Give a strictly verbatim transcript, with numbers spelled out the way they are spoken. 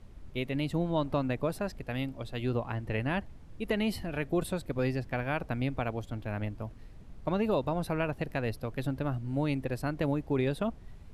Que tenéis un montón de cosas que también os ayudo a entrenar y tenéis recursos que podéis descargar también para vuestro entrenamiento. Como digo, vamos a hablar acerca de esto, que es un tema muy interesante, muy curioso